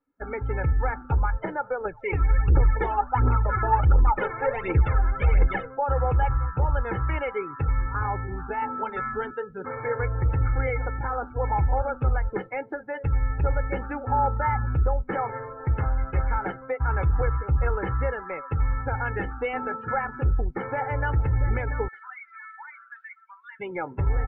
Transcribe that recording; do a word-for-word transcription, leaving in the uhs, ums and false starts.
To mention the stress of my inability to flaw behind the bars of my vicinity. Yeah, just for the Rolex, rolling infinity. I'll do that when it strengthens the spirit. Creates a palace where my aura selection enters it. Till it can do all that, don't tell me. It kind of fit unequipped and illegitimate. To understand the traps and who's setting them. Mental slaves embrace the next millennium.